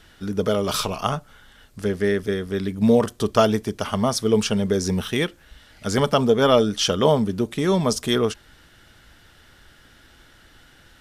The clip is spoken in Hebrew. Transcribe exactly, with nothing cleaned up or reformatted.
לדבר על הכרעה, ו- ו- ו- ולגמור טוטלית את החמאס, ולא משנה באיזה מחיר. אז אם אתה מדבר על שלום ודו-קיום, אז כאילו...